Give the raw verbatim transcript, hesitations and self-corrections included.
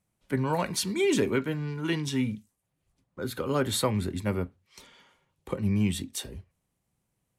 been writing some music. We've been, Lindsay has got a load of songs that he's never put any music to.